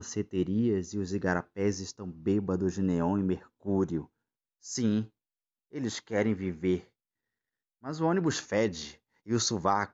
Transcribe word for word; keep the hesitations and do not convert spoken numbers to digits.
danceterias e os igarapés estão bêbados de neon e mercúrio. Sim, eles querem viver. Mas o ônibus fede e o sovaco